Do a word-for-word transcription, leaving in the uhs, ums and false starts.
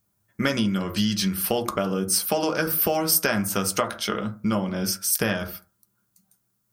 Many Norwegian folk ballads follow a four-stanza structure known as stave.